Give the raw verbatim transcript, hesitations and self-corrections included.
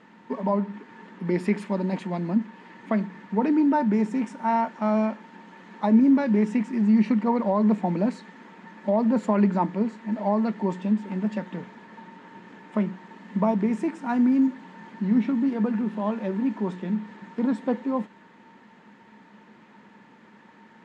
about basics for the next one month. Fine. What I mean by basics, uh, uh, I mean by basics is you should cover all the formulas, all the solved examples, and all the questions in the chapter. Fine. By basics, I mean you should be able to solve every question irrespective of